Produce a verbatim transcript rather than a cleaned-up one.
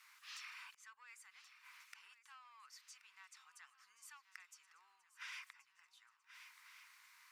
서버에서는 데이터 수집이나 저장, 분석까지도 가능하죠.